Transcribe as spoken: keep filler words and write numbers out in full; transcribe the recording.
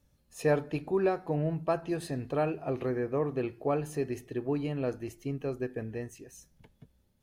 Se articula con un patio central alrededor del cual se distribuyen las distintas dependencias.